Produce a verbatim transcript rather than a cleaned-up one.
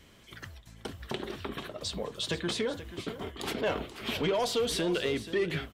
Uh, some more of the stickers here. Now, we also send a big